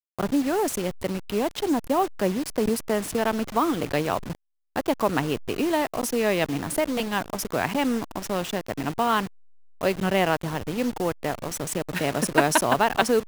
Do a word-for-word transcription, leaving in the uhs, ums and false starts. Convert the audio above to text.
Och det gör så jättemycket. Jag känner att jag orkar just och just ens göra mitt vanliga jobb. Att jag kommer hit till Yle och så gör jag mina sändningar och så går jag hem och så sköter jag mina barn och ignorerar att jag har det gymkortet och så ser jag på T V och så går jag och sover. Och så